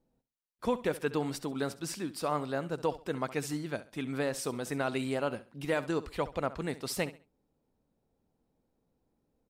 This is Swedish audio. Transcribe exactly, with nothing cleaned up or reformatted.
Kort efter domstolens beslut så anlände dottern Makazive till Mveso med sina allierade, grävde upp kropparna på nytt och sänkte